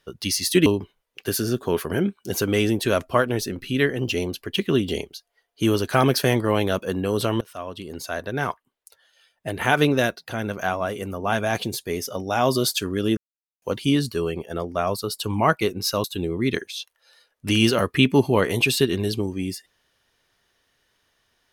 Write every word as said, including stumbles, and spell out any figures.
D C Studio. This is a quote from him. "It's amazing to have partners in Peter and James, particularly James. He was a comics fan growing up and knows our mythology inside and out. And having that kind of ally in the live action space allows us to really what he is doing and allows us to market and sell to new readers. These are people who are interested in his movies